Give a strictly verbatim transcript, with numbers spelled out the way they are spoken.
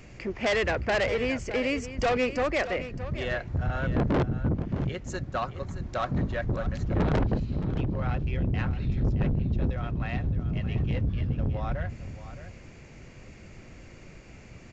competitor, but it is it is dog eat dog out there. Yeah, um, um, it's a duck. It's a duck and Jack likes to. People out here, athletes respect each other on land, and they get in the water.